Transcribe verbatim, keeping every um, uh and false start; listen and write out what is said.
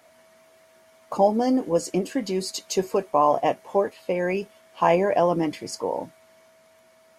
Coleman was introduced to football at Port Fairy Higher Elementary School.